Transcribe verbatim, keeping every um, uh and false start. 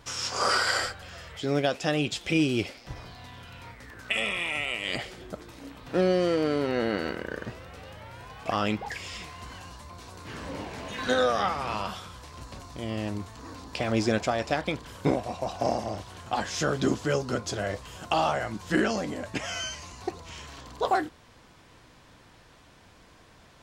She's only got ten H P. Mm. Fine. And Cammy's gonna try attacking. Oh, I sure do feel good today. I am feeling it. Lord.